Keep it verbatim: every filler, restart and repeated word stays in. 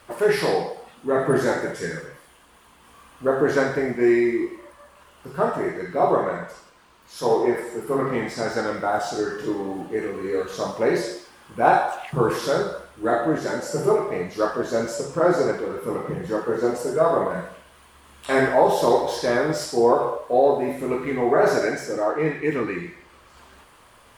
official representative representing the, the country, the government. So if the Philippines has an ambassador to Italy or someplace, that person represents the Philippines, represents the president of the Philippines, represents the government, and also stands for all the Filipino residents that are in Italy.